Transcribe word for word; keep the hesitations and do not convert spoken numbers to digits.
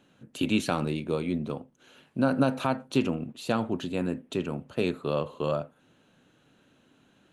体力上的一个运动。那那它这种相互之间的这种配合和